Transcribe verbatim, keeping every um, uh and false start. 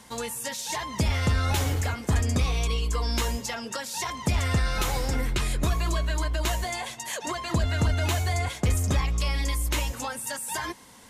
It's a shutdown. 간판 내리고 문 잠궈 shutdown. Whip it, whip it, whip it, whip it, whip it, whip it, whip it, whip it. It's black and it's pink once the sun.